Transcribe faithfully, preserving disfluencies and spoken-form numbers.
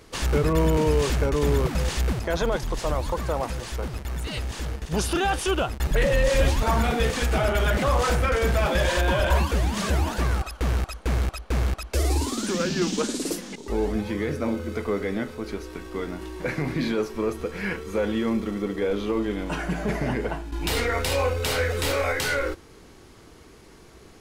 Хорош, хорош. Скажи, Макс, пацанам, сколько твоя машина стоит? Быстрее отсюда! Твою мать. О, нифига себе, там такой огонек получился прикольно. Мы сейчас просто зальем друг друга ожогами. Мы работаем,